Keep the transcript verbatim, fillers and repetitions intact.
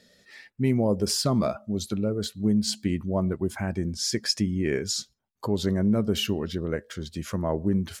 Meanwhile, the summer was the lowest wind speed one that we've had in sixty years, causing another shortage of electricity from our wind